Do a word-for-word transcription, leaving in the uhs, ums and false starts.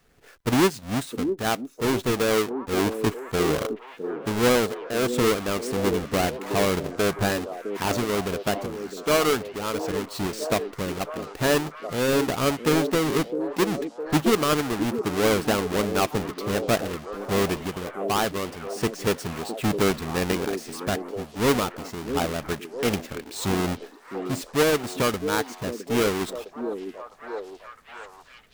But he is useful that Thursday though, oh for four. The Royals also announced they're moving Brad Keller to the bullpen. Hasn't really been effective as a starter, and to be honest, I don't see his stuff playing up in the pen. And on Thursday, it didn't. He came on in relief with the Royals down one nothing to Tampa and imploded, giving up five runs and six hits in just two-thirds of an inning. I suspect he will not be seeing high leverage anytime soon. He spared the start of Max Castillo, who's